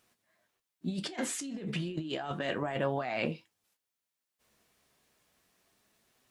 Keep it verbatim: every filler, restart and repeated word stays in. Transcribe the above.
you can't see the beauty of it right away.